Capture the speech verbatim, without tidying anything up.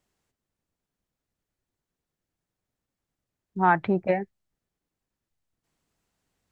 हाँ ठीक है।